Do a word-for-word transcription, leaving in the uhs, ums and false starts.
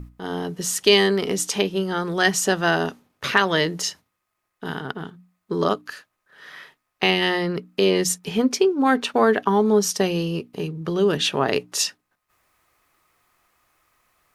Uh, the skin is taking on less of a pallid uh, look and is hinting more toward almost a, a bluish white.